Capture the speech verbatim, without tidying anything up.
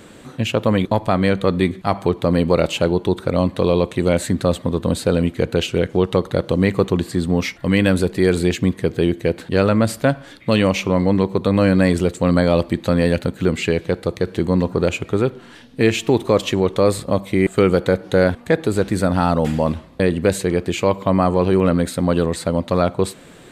És hát amíg apám élt, addig ápoltam egy barátságot Otkar Antallal, akivel szinte azt mondhatom, hogy szellemi ikertestvérek voltak, tehát a mély katolicizmus, a mély nemzeti érzés mindkettőjüket jellemezte. Nagyon hasonlóan gondolkodtak, nagyon nehéz lett volna megállapítani egyáltalán különbségeket a kettő gondolkodása között. És Tóth Karcsi volt az, aki fölvetette kétezer-tizenháromban egy beszélgetés alkalmával, ha jól emlékszem, Magyarországon találkoztak,